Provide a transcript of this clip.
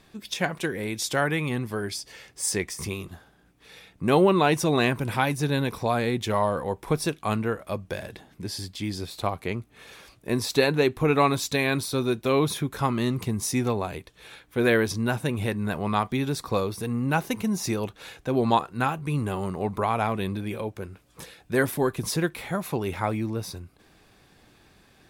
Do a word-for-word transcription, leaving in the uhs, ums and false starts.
Luke chapter eight, starting in verse sixteen. No one lights a lamp and hides it in a clay jar or puts it under a bed. This is Jesus talking. Instead, they put it on a stand so that those who come in can see the light. For there is nothing hidden that will not be disclosed, and nothing concealed that will not be known or brought out into the open. Therefore, consider carefully how you listen.